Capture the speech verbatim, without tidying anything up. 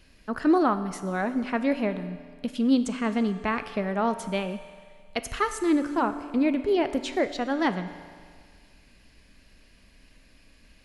Now come along, Miss Laura, and have your hair done, if you mean to have any back hair at all today. It's past nine o'clock, and you're to be at the church at eleven.